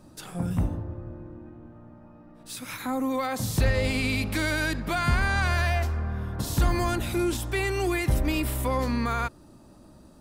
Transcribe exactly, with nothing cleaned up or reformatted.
time. So how do I say goodbye to someone who's been with me for my